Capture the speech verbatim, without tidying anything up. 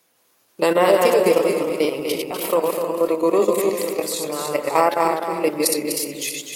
La narrativa dei propri commenti affronta con un rigoroso flusso personale arti, impulli e visti mistici.